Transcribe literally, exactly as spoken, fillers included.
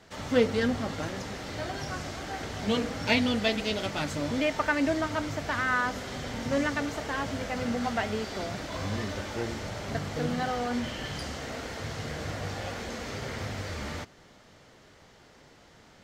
Pwede, ano ka ba? Noon, ay, noon ba hindi kayo nakapasok? Hindi pa kami, doon lang kami sa taas. Doon lang kami sa taas, hindi kami bumaba dito. Daktol na ron.